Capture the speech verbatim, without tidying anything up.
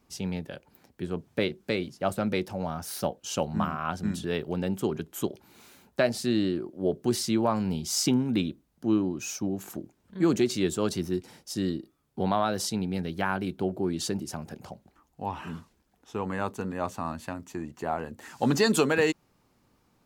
性面的，比如说背背腰酸背痛啊，手手麻啊什么之类的，嗯嗯、我能做我就做，但是我不希望你心里不舒服，因为我崛起的时候其实是我妈妈的心里面的压力多过于身体上疼痛。哇，嗯、所以我们要真的要常常向自己家人。我们今天准备了一